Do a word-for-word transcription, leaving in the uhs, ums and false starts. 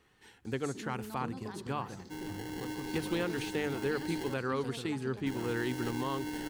and they're going to try to fight against God. Yes, we understand that there are people that are overseas, there are people that are even among